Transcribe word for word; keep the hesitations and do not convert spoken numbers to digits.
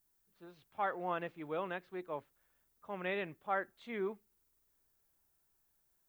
So this is part one, if you will. Next week I'll culminate in part two.